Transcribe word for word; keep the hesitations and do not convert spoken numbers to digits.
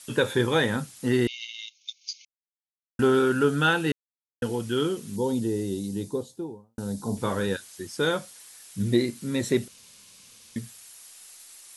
Tout à fait vrai, hein. Et le, le mâle est numéro deux. Bon, il est, il est costaud hein, comparé à ses sœurs, mais, mais c'est